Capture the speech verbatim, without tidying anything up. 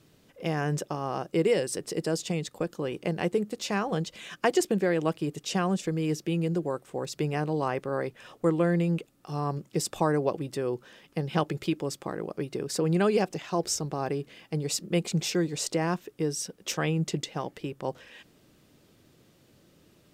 And uh, it is. It's, it does change quickly. And I think the challenge, I've just been very lucky. The challenge for me is being in the workforce, being at a library, where learning um, is part of what we do and helping people is part of what we do. So when you know you have to help somebody and you're making sure your staff is trained to help people,